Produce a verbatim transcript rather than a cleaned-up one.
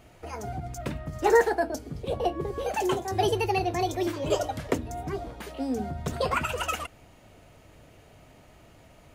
बड़ी शिद्दत से मैंने पाने की कोशिश की।